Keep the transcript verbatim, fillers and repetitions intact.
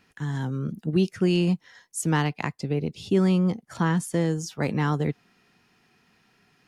um, weekly somatic activated healing classes. Right now they're